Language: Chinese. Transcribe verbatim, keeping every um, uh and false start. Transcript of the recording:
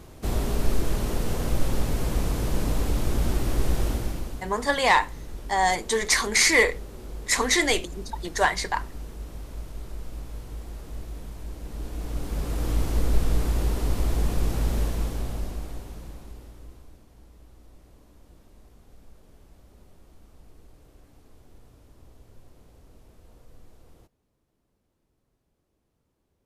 蒙特利尔，呃，就是城市，城市那边转一转是吧？